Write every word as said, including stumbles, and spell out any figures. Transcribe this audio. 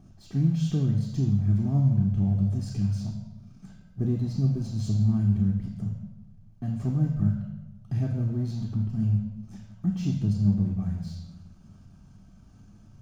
Strange stories, too, have long been told of this castle, but it is no business of mine to repeat them, and for my part, I have no reason to complain. Our chief does nobly by us.